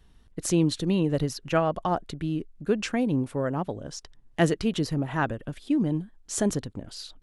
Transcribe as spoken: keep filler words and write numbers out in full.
It seems to me that his job ought to be good training for a novelist, as it teaches him a habit of human sensitiveness.